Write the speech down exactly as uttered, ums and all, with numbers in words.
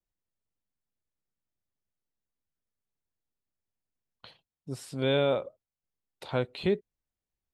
Das wäre Talkeet.